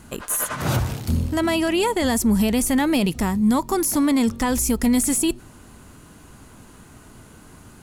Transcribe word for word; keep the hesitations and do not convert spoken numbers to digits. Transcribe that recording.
La mayoría de las mujeres en América no consumen el calcio que necesitan.